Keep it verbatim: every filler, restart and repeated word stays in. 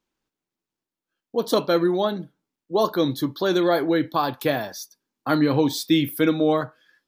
What's up, everyone? Welcome to Play the Right Way podcast. I'm your host, Steve Finnemore.